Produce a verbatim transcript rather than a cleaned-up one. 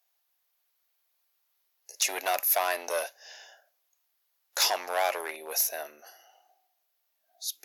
that you would not find the camaraderie with them.